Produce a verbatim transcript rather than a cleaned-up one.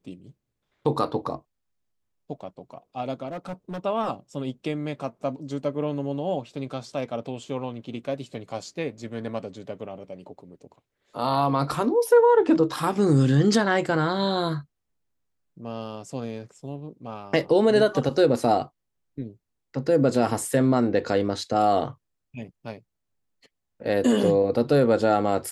て意味とかとか。とかとか。あ、だからか、または、そのいっけんめ買った住宅ローンのものを人に貸したいから投資用ローンに切り替えて人に貸して、自分でまた住宅ローン新たにこう組むとか。ああ、まあ可能性はあるけど、多分売るんじゃないかな。まあ、そうね。その、まあ。え、おおむねだって例えばさ、うん、例えばじゃあはっせんまんで買いました。はい、はい。えー、っと、例えばじゃあまあ